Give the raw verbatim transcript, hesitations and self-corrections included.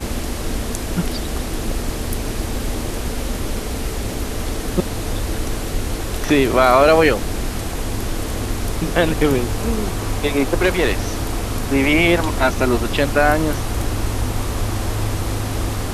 Sí, va, ahora voy yo. ¿Qué prefieres? ¿Vivir hasta los ochenta años